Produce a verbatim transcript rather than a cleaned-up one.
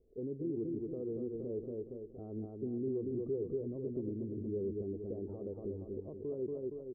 energy would be further in this case, um, in lieu of the grid, and obviously we need to be able to understand how that electricity operates.